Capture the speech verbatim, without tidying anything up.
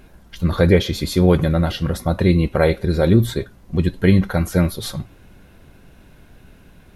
что находящийся сегодня на нашем рассмотрении проект резолюции будет принят консенсусом.